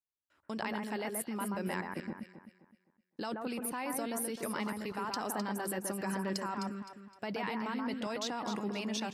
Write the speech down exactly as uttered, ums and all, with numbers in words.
und einen verletzten Mann bemerkten. Laut Polizei soll es sich um eine private Auseinandersetzung gehandelt haben, bei der ein Mann mit deutscher und rumänischer